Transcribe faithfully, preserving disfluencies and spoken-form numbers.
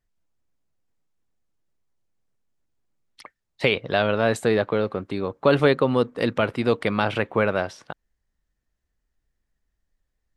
Sí, la verdad estoy de acuerdo contigo. ¿Cuál fue como el partido que más recuerdas?